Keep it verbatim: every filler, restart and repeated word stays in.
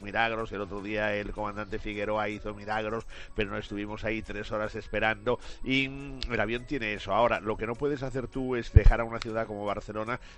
milagros. El otro día el comandante Figueroa hizo milagros, pero no estuvimos ahí tres horas esperando, y el avión tiene eso. Ahora, lo que no puedes hacer tú es dejar a una ciudad como Barcelona